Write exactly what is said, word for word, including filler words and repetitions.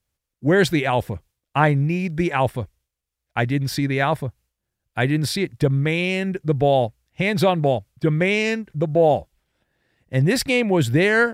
Where's the alpha? I need the alpha. I didn't see the alpha. I didn't see it. Demand the ball. Hands on ball. Demand the ball. And this game was their